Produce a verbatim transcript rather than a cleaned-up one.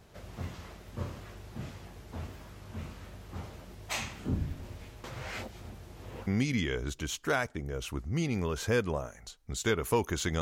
Media is distracting us with meaningless headlines instead of focusing on